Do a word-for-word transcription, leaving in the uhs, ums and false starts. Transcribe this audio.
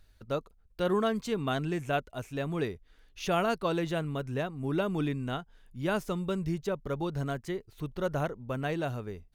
शतक तरुणांचे मानले जात असल्यामुळे शाळा कॉलेजांमधल्या मुलामुलींना यासंबंधीच्या प्रबोधनाचे सूत्रधार बनायला हवे.